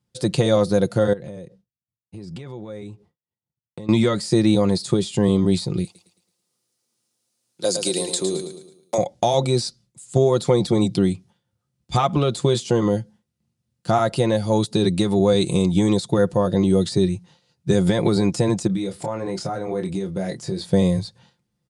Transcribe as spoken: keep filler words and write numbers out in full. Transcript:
the chaos that occurred at his giveaway in New York City on his Twitch stream recently. Let's, Let's get, get into, into it. it. On August fourth, twenty twenty-three, popular Twitch streamer Kai Cenat hosted a giveaway in Union Square Park in New York City. The event was intended to be a fun and exciting way to give back to his fans.